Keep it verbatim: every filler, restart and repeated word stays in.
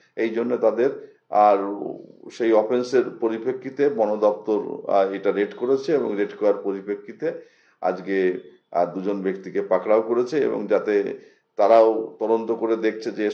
এই জন্য তাদের আর সেই অফেন্সের পরিপ্রেক্ষিতে বন দপ্তর এটা রেড করেছে এবং রেড করার পরিপ্রেক্ষিতে আজকে দুজন ব্যক্তিকে পাকড়াও করেছে এবং যাতে তারাও তদন্ত করে দেখছে যে